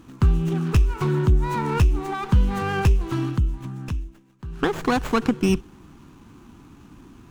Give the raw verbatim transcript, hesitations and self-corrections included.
Let's, let's look at the